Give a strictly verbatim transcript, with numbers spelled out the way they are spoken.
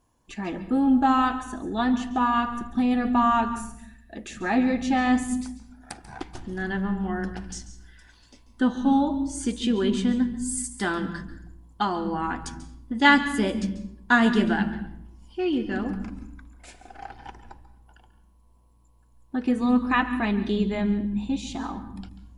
Tried a boom box, a lunch box, a planter box, a treasure chest. None of them worked. The whole situation stunk a lot. That's it. I give up. Here you go. Look, his little crab friend gave him his shell.